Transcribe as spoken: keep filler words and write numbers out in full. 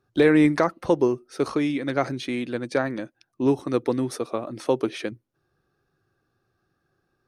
Léiríonn gach pobal sa chaoi ina gcaitheann siad lena deanga luachana bunúsacha an phobal sin.